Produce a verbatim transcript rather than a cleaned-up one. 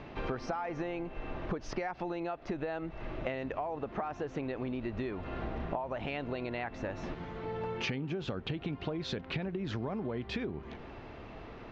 for sizing, put scaffolding up to them, and all of the processing that we need to do, all the handling and access. Changes are taking place at Kennedy's runway too.